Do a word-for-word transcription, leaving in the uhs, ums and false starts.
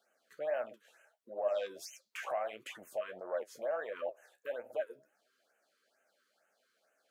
command was trying to find the right scenario, and it,